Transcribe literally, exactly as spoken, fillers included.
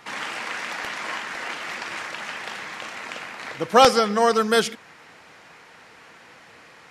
The President of Northern Michigan